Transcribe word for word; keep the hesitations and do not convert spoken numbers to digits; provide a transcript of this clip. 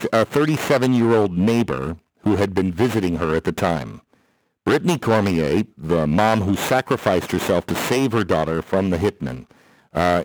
a thirty-seven-year-old neighbor who had been visiting her at the time. Brittany Cormier, the mom who sacrificed herself to save her daughter from the hitman, uh,